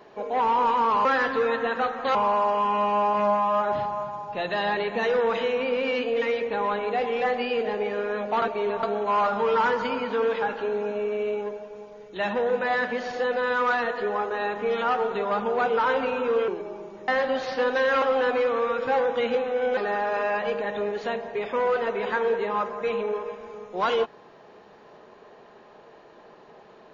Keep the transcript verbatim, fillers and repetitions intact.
كذلك يوحي إليك وإلى الذين من قبلك الله العزيز الحكيم له ما في السماوات وما في الأرض وهو العلي أهل السماوات من فوقهم ملائكة يسبحون بحمد ربهم